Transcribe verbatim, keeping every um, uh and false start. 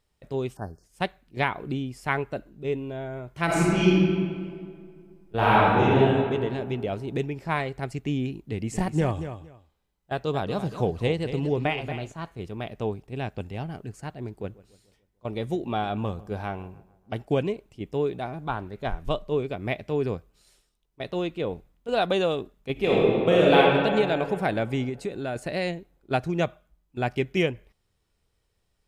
tôi phải xách gạo đi sang tận bên uh, Tham City, là bên, bên đấy là bên đéo gì, bên Minh Khai, Tham City để đi sát nhờ. À, tôi bảo đéo phải khổ thế, thì tôi mua mẹ cái máy sát về cho mẹ tôi. Thế là tuần đéo nào cũng được sát anh bánh cuốn. Còn cái vụ mà mở cửa hàng bánh cuốn ấy thì tôi đã bàn với cả vợ tôi với cả mẹ tôi rồi. Mẹ tôi kiểu, tức là bây giờ cái kiểu bây giờ làm tất nhiên là nó không phải là vì cái chuyện là sẽ là thu nhập, là kiếm tiền,